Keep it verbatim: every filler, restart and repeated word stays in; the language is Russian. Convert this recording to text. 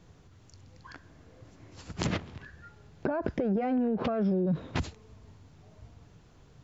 Как-то я не ухожу.